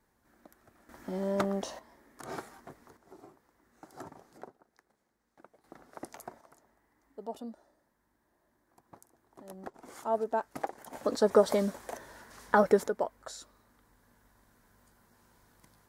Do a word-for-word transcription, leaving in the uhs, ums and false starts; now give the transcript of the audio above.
And the bottom. And I'll be back once I've got him out of the box.